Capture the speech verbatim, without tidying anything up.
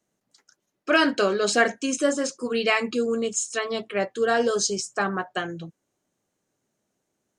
Pronto, los artistas descubrirán que una extraña criatura los está matando.